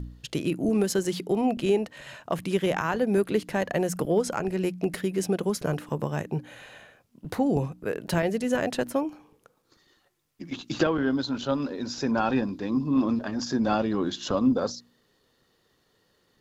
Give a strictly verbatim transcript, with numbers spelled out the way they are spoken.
Die E U müsse sich umgehend auf die reale Möglichkeit eines groß angelegten Krieges mit Russland vorbereiten. Puh, teilen Sie diese Einschätzung? Ich, ich glaube, wir müssen schon in Szenarien denken und ein Szenario ist schon, dass